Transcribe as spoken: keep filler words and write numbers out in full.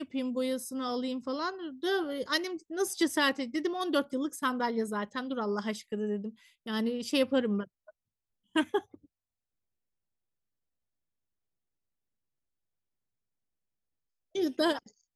yapayım, boyasını alayım falan. Da, annem nasıl cesaret etti? Dedim on dört yıllık sandalye zaten, dur Allah aşkına dedim. Yani şey yaparım ben. Evet,